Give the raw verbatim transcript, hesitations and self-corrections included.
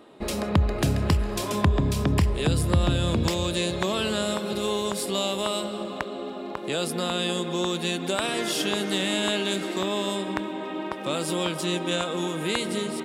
Я знаю, будет больно в двух словах. Я знаю, будет дальше нелегко. Позволь тебя увидеть.